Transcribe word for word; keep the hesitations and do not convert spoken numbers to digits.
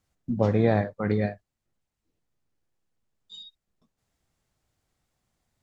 बढ़िया है, बढ़िया है।